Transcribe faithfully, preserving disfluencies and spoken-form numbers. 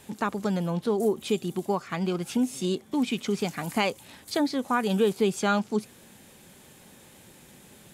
大部分的农作物却抵不过寒流的侵袭，陆续出现寒害，像是花莲瑞穗乡富。